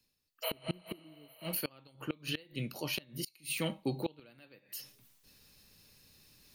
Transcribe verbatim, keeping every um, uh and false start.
Cette mutualisation fera donc l'objet d'une prochaine discussion au cours de la navette.